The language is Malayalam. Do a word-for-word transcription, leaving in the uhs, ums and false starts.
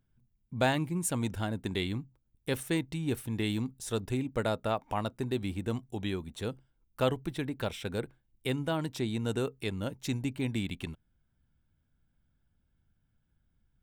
ബാങ്കിംഗ് സംവിധാനത്തിന്റെയും എഫ്എടിഎഫിന്റെയും ശ്രദ്ധയിൽപ്പെടാത്ത പണത്തിന്റെ വിഹിതം ഉപയോഗിച്ച് കറുപ്പുചെടി കർഷകർ എന്താണ് ചെയ്യുന്നത് എന്ന് ചിന്തിക്കേണ്ടിയിരിക്കുന്നു.